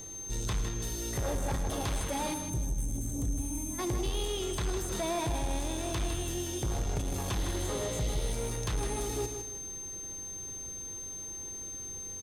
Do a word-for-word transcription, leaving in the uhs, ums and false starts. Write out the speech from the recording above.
'Cause I can't stand, I need some space.